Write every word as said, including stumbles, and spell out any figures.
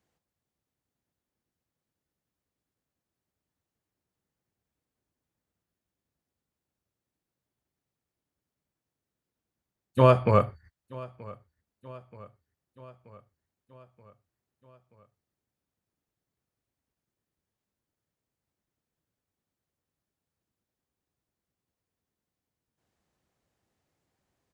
Ouais, ouais. Ouais, ouais. Ouais, ouais. Ouais, ouais. Ouais, ouais. Ouais, ouais.